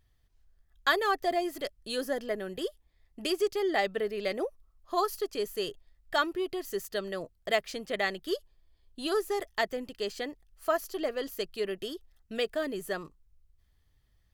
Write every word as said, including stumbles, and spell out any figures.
Unauthorised యూజర్ల నుండి digital లైబ్రరీలను host చేసే computer సిస్టమ్ను రక్షించడానికి user authentication first level security mechanism.